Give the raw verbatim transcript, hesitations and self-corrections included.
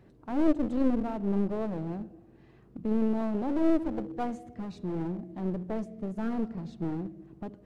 I want to dream about Mongolia being known not only for the best cashmere and the best designed cashmere, but